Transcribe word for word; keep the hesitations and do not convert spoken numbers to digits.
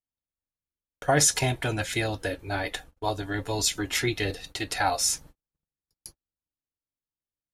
Price camped on the field that night while the rebels retreated to Taos.